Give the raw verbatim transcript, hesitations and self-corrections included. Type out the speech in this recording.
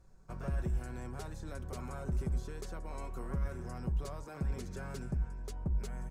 My body, her name Holly, she like to pop Molly. Kicking shit, chopper on karate. Round of applause, that nigga's Johnny.